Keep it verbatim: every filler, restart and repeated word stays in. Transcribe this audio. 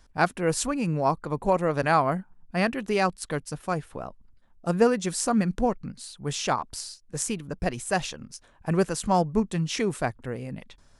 After a swinging walk of a quarter of an hour, I entered the outskirts of Fifewell, a village of some importance, with shops, the seat of the petty sessions, and with a small boot and shoe factory in it.